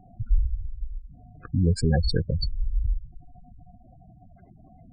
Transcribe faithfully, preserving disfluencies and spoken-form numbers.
It makes a nice surface.